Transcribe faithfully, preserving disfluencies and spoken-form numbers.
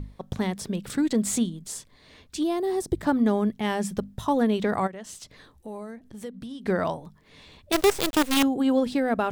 plants make fruit and seeds, Deanna has become known as the pollinator artist or the bee girl. In this interview, we will hear about